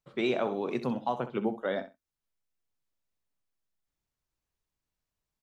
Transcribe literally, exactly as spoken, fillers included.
في ايه او ايه طموحاتك لبكره يعني؟